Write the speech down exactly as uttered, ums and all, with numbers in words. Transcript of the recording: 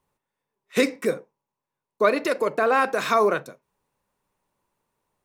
hikka korite ko talata hawrata